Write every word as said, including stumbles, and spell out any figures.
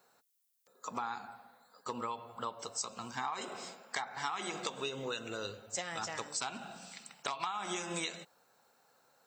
các bạn cầm rộp đột thực sập năng hói cặp hói dương tục viên nguyện lờ và tục sẵn tỏ máu dương nghĩa